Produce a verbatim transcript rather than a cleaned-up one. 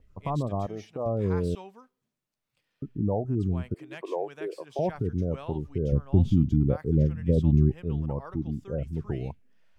Og fremadrettet, så øh, lovgivningen for lov til at fortsætte med at producere synlige biler, eller hvad de nu måtte blive af motorer.